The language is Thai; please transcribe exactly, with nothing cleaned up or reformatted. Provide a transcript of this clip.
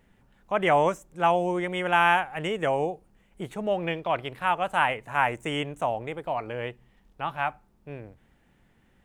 ก็เดี๋ยวเรายังมีเวลาอันนี้เดี๋ยวอีกชั่วโมงหนึ่งก่อนกินข้าวก็ถ่ายถ่ายซีนสองนี่ไปก่อนเลยเนาะครับอืม